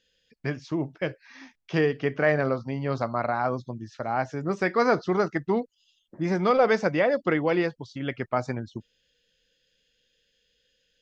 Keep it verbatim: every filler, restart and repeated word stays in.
del súper, que, que traen a los niños amarrados con disfraces, no sé, cosas absurdas que tú dices, no la ves a diario, pero igual ya es posible que pase en el súper.